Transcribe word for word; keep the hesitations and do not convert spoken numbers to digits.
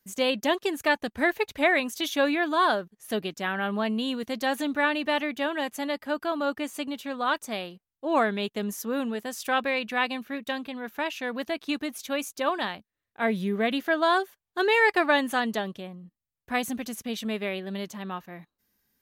Day, Dunkin's got the perfect pairings to show your love. So get down on one knee with a dozen brownie batter donuts and a cocoa mocha signature latte. Or make them swoon with a strawberry dragon fruit Dunkin' refresher with a Cupid's Choice donut. Are you ready for love? America runs on Dunkin'. Price and participation may vary. Limited time offer.